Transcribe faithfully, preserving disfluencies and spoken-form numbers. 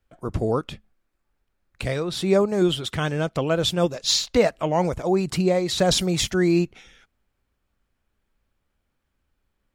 report, K O C O News was kind enough to let us know that Stitt, along with O E T A, Sesame Street,